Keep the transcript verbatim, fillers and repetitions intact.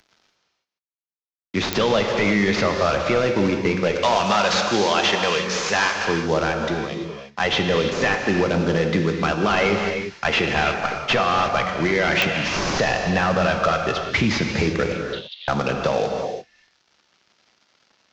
You're still like figuring yourself out. I feel like when we think like, oh, I'm out of school, I should know exactly what I'm doing. I should know exactly what I'm gonna do with my life. I should have my job, my career, I should be set now that I've got this piece of paper that I'm an adult.